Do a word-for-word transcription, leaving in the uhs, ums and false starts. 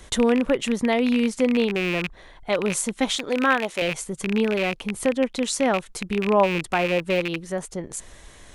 tone which was now used in naming them, it was sufficiently manifest that Amelia considered herself to be wronged by their very existence.